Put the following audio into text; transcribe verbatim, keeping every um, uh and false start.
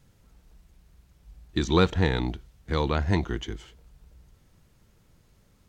His left hand held a handkerchief.